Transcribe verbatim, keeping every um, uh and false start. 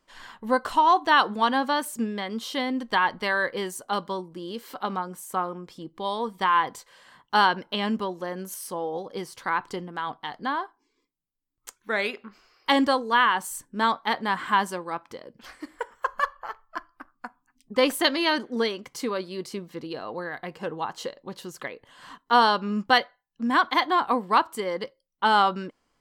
Recall that one of us mentioned that there is a belief among some people that um, Anne Boleyn's soul is trapped in Mount Etna. Right. And alas, Mount Etna has erupted. They sent me a link to a YouTube video where I could watch it, which was great. Um, but Mount Etna erupted um,